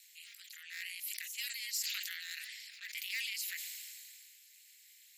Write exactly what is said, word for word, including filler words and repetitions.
controlar edificaciones, controlar materiales.